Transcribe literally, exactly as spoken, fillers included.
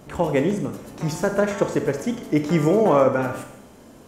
micro-organismes qui s'attachent sur ces plastiques et qui vont euh, ben,